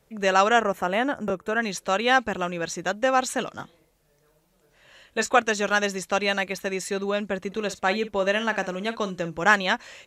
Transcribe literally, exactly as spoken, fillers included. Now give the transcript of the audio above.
de Laura Rosalén, doctora en Història per la Universitat de Barcelona. Les quartes jornades d'Història en aquesta edició duen per títol Espai i poder en la Catalunya contemporània